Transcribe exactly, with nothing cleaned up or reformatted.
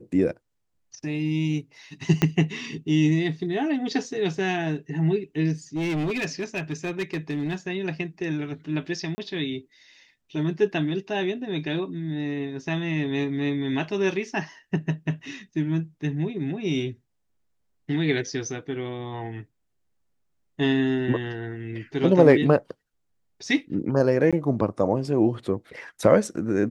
Divertida. Sí. Y en general hay muchas series, o sea, es muy, es, sí, muy graciosa, a pesar de que terminó hace años la gente la, la aprecia mucho y realmente también lo estaba viendo y me cago, me- o sea, me, me, me, me mato de risa. Simplemente es muy, muy, muy graciosa, pero, Bu- eh, pero Bueno, me, ale- también, me, sí. me alegra que compartamos ese gusto. ¿Sabes? De-